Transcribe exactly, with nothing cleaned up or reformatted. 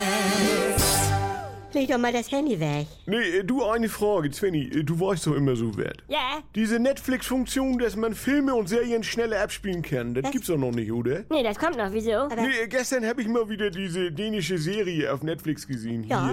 Leg doch mal das Handy weg. Nee, du, eine Frage, Svenny. Du warst doch immer so wert. Ja? Diese Netflix-Funktion, dass man Filme und Serien schneller abspielen kann, das, das gibt's doch noch nicht, oder? Nee, das kommt noch, wieso? Aber nee, gestern habe ich mal wieder diese dänische Serie auf Netflix gesehen. Ja. Hier.